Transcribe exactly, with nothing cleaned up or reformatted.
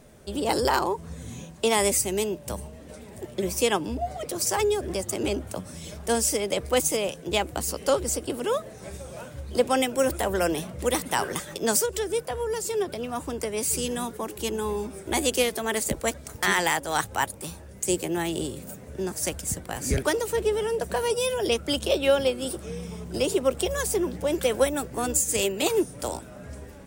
Vivía al lado, era de cemento. Lo hicieron muchos años de cemento. Entonces después se, ya pasó todo, que se quebró, le ponen puros tablones, puras tablas. Nosotros de esta población no tenemos junta de vecinos porque no, nadie quiere tomar ese puesto. A la todas partes, sí que no hay, no sé qué se puede hacer. ¿Cuándo fue que vieron dos caballeros? Le expliqué yo, le dije, le dije, ¿por qué no hacen un puente bueno con cemento?